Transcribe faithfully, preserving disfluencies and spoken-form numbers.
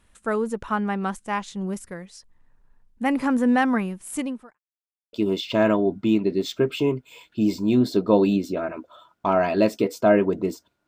froze upon my mustache and whiskers. Then comes a memory of sitting for... His channel will be in the description. He's new, so go easy on him. Alright, let's get started with this